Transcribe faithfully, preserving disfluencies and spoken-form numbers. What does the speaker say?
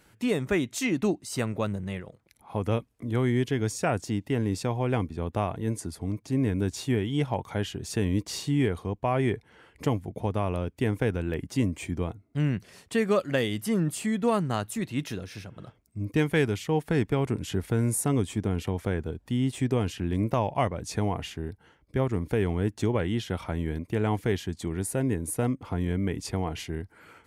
电费制度相关的内容。好的，由于这个夏季电力消耗量比较大，因此从今年的七月一号开始，限于七月和八月，政府扩大了电费的累进区段。嗯，这个累进区段呢，具体指的是什么呢？嗯，电费的收费标准是分三个区段收费的。第一区段是零到二百千瓦时，标准费用为九百一十韩元，电量费是九十三点三韩元每千瓦时。